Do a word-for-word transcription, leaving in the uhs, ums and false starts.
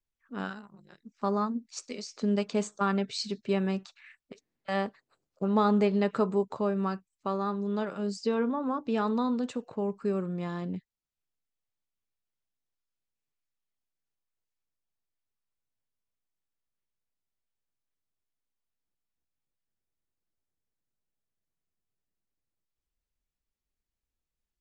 e, falan. İşte üstünde kestane pişirip yemek, işte mandalina kabuğu koymak falan, bunları özlüyorum ama bir yandan da çok korkuyorum yani.